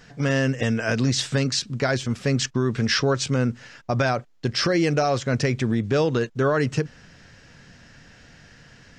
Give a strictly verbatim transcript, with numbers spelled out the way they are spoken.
and at least Fink's guys from Fink's group and Schwartzman about the trillion dollars it's going to take to rebuild it. They're already tipping.